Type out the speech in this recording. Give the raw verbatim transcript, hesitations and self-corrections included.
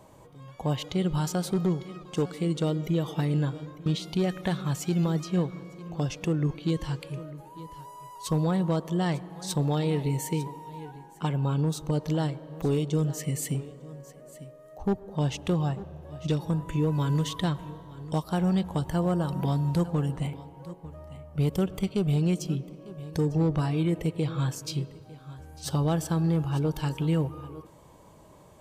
কষ্টের ভাষা শুধু চোখের জল দিয়ে হয় না, মিষ্টি একটা হাসির মাঝেও কষ্ট লুকিয়ে থাকে। সময় বদলায় সময়ের রেশে, আর মানুষ বদলায় প্রয়োজন শেষে। খুব কষ্ট হয় যখন প্রিয় মানুষটা অকারণে কথা বলা বন্ধ করে দেয়। ভেতর থেকে ভেঙেছি, তবুও বাইরে থেকে হাসছি। সবার সামনে ভালো থাকলেও